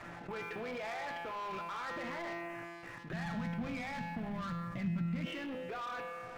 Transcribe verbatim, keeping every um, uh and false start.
which we ask on our behalf, that which we ask for and petition God